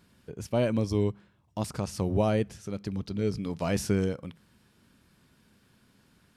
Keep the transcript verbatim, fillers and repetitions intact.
es war ja immer so, Oscars so white, so nach dem Motto, ne, sind nur Weiße und